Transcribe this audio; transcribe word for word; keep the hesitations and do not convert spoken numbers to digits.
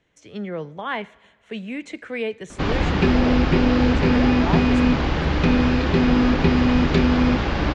in your life for you to create the solution.